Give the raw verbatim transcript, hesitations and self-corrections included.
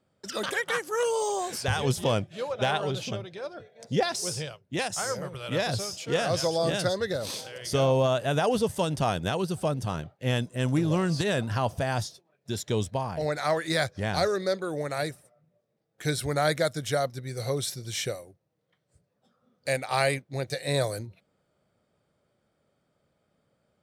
Let's go Dick Dick rules. That was fun. You, you and that I were was on the fun. show together. Yes. With him. Yes. I remember that yes. episode. Sure. Yes. That was a long yes. time ago. So uh, that was a fun time. That was a fun time. And and we learned then how fast this goes by. Oh, an hour. Yeah. yeah. I remember when I, because when I got the job to be the host of the show, and I went to Alan,